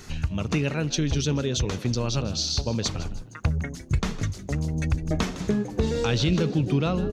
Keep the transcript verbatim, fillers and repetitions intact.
Martí Garrancho i Josep Maria Soler. Fins aleshores, bon vespre. Agenda cultural